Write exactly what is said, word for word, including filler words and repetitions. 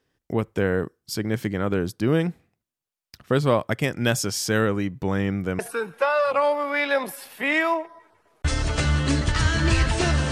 what their significant other is doing. First of all, I can't necessarily blame them.